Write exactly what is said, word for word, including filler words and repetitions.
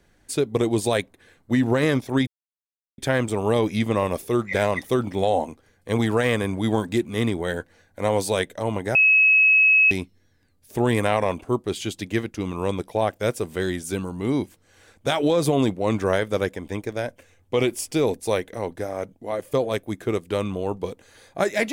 it, but it was like we ran three times in a row, even on a third down, third and long, and we ran and we weren't getting anywhere. And I was like, oh my God, three and out on purpose just to give it to him and run the clock. That's a very Zimmer move. That was only one drive that I can think of that, but it's still, it's like, oh God, well, I felt like we could have done more, but I, I just